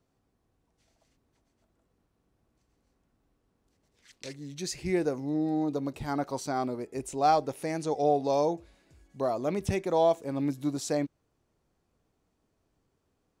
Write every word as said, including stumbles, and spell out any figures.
Like, you just hear the the mechanical sound of it. It's loud. The fans are all low. Bro, let me take it off and let me do the same.